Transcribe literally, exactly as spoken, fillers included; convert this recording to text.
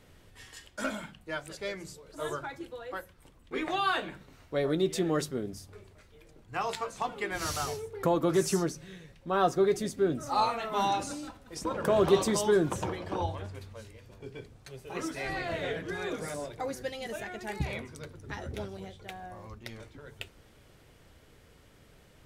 Yeah, this game's over. Party boys. Right. We won! Wait, we need two more spoons. Now let's put pumpkin in our mouth. Cole, go get two more. Miles, go get two spoons. On it, boss. Cole, get two spoons. Are we spinning it a second time too? When we hit. Uh, oh dear.